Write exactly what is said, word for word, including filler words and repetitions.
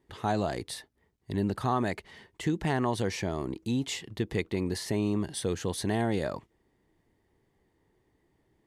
highlights. And in the comic, two panels are shown, each depicting the same social scenario.